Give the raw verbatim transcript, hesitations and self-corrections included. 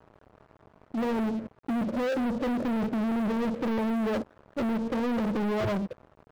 Then, you pray and think in the universe along the understanding of the world.